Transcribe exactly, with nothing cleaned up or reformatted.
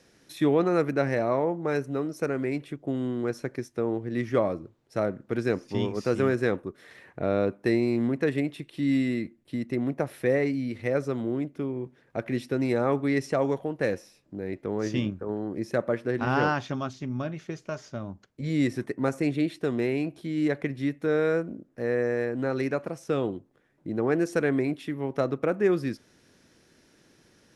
Funciona na vida real, mas não necessariamente com essa questão religiosa, sabe? Por exemplo, vou Sim, vou trazer um sim. exemplo. Ah, tem muita gente que, que tem muita fé e reza muito acreditando em algo e esse algo acontece, né? Então, a gen- Sim. então isso é a parte da religião. Ah, chama-se manifestação. Isso, te- mas tem gente também que acredita eh, na lei da atração. E não é necessariamente voltado para Deus isso.